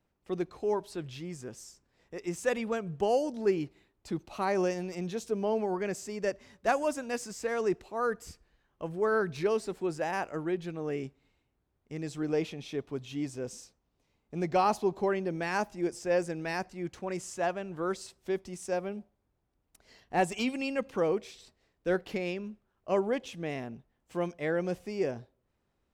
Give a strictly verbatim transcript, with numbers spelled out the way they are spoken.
for the corpse of Jesus. It said he went boldly to Pilate. And in just a moment, we're going to see that that wasn't necessarily part of where Joseph was at originally in his relationship with Jesus. In the gospel according to Matthew, it says in Matthew twenty-seven, verse fifty-seven, as evening approached, there came a rich man from Arimathea,